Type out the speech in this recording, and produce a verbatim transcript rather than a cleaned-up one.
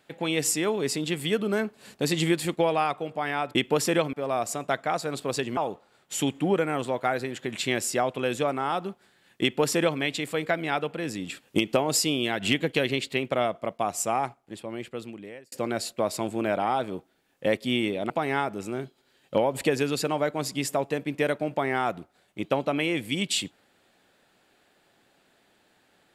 Conheceu esse indivíduo, né? Então, esse indivíduo ficou lá acompanhado e, posteriormente, pela Santa Casa, fazendo os procedimentos, sutura, né, nos locais em que ele tinha se autolesionado e, posteriormente, aí foi encaminhado ao presídio. Então, assim, a dica que a gente tem para passar, principalmente para as mulheres que estão nessa situação vulnerável, é que, acompanhadas, né? É óbvio que, às vezes, você não vai conseguir estar o tempo inteiro acompanhado. Então, também evite